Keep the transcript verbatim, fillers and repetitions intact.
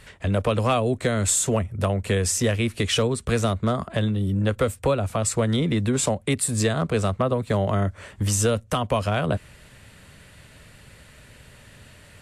Elle n'a pas le droit à aucun soin. Donc, euh, s'il arrive quelque chose, présentement, elles ils ne peuvent pas la faire soigner. Les deux sont étudiants présentement, donc ils ont un visa temporaire.